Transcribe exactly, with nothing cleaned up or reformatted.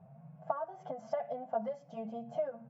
Fathers can step in for this duty too.